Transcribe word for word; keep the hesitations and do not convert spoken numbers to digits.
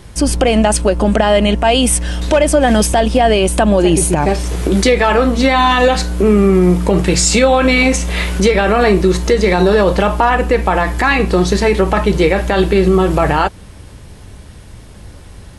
Sus prendas fue comprada en el país, por eso la nostalgia de esta modista. Llegaron ya las mmm, confecciones, llegaron a la industria llegando de otra parte para acá, entonces hay ropa que llega tal vez más barata.